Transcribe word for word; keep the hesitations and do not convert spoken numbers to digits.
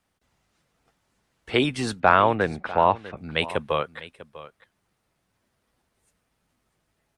Pages bound in cloth make a book.